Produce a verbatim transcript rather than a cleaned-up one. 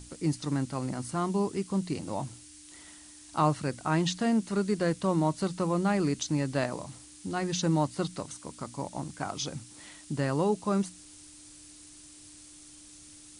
instrumentalni ansambl i kontinuo. Alfred Einstein tvrdi da je to Mozartovo najličnije delo, najviše mozartovsko, kako on kaže, delo u kojem